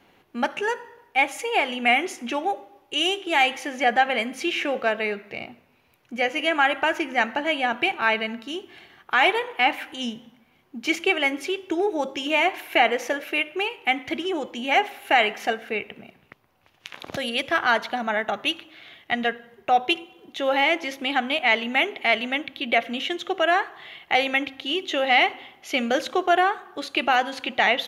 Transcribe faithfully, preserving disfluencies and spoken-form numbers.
मतलब ऐसे एलिमेंट्स जो एक या एक से ज़्यादा वैलेंसी शो कर रहे होते हैं। जैसे कि हमारे पास एग्जांपल है यहाँ पे आयरन की, आयरन एफ ई जिसकी वैलेंसी टू होती है फेरस सल्फेट में एंड थ्री होती है फेरिक सल्फेट में। तो ये था आज का हमारा टॉपिक एंड द टॉपिक जो है जिसमें हमने एलिमेंट एलिमेंट की डेफिनेशंस को पढ़ा, एलिमेंट की जो है सिंबल्स को पढ़ा, उसके बाद उसकी टाइप्स